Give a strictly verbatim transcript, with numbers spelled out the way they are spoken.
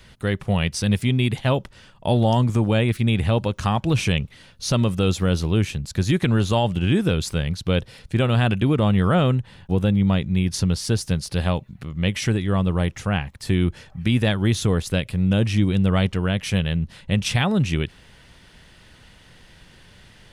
Great points. And if you need help along the way, if you need help accomplishing some of those resolutions, because you can resolve to do those things, but if you don't know how to do it on your own, well, then you might need some assistance to help make sure that you're on the right track, to be that resource that can nudge you in the right direction and, and challenge you.